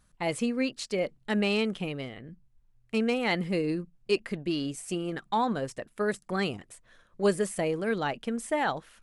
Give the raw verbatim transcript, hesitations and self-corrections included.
As he reached it, a man came in. A man who, it could be seen almost at first glance, was a sailor like himself.